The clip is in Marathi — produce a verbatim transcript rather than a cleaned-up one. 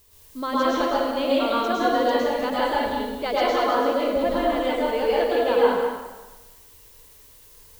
माझ्या पत्नीने आमच्या मुलाच्या विकासासाठी त्याच्या बाजूने उभं राहण्याचा प्रयत्न केला.